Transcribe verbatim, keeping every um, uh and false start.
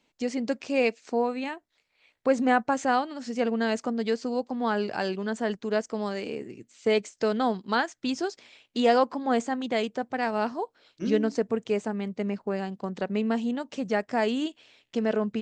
Yo siento que fobia, pues me ha pasado, no sé si alguna vez cuando yo subo como al- a algunas alturas como de de sexto, no, más pisos y hago como esa miradita para abajo, yo no Mm, sé por qué esa mente me juega en contra. Me imagino que ya caí, que me rompí